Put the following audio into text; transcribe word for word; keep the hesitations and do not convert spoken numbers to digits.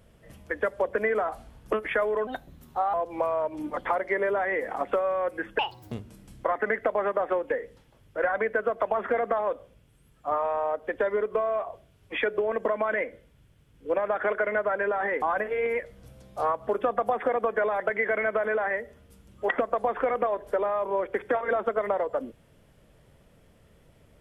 त्याच्या पत्नीला पक्षावरून ठार केलेला आहे असं दिसतंय. प्राथमिक तपासात असं होतंय. तरी आम्ही त्याचा तपास करत आहोत. त्याच्या विरुद्ध एकशे दोन प्रमाणे गुन्हा दाखल करण्यात आलेला आहे आणि पुढचा तपास करत आहोत. त्याला अटकही करण्यात आलेला आहे. पुढचा तपास करत आहोत. त्याला शिक्षा होईल असं करणार आहोत आम्ही.